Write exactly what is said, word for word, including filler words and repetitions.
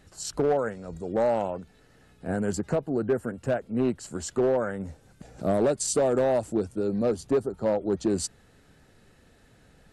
scoring of the log. And there's a couple of different techniques for scoring. Uh, let's start off with the most difficult, which is